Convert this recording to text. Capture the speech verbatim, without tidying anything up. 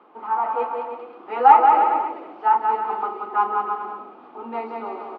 धारा एक वेलायत जातीय संबंधी कानून उन्नीस सौ